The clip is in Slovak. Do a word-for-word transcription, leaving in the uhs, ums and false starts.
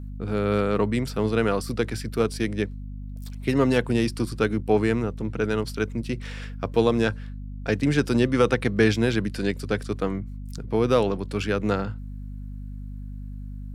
robím, samozrejme, ale sú také situácie, kde keď mám nejakú neistotu, tak ju poviem na tom predajnom stretnutí a podľa mňa aj tým, že to nebýva také bežné, že by to niekto takto tam povedal, lebo to žiadna